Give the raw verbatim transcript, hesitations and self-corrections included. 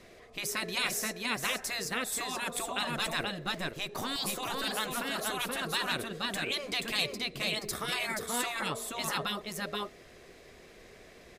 He said, yes, he said, yes. That is that Surah Al-Badr. Al-Badr. He calls he Surah Al-Anfal Surah Al-Badr to indicate, to indicate the entire, entire surah, surah is about is about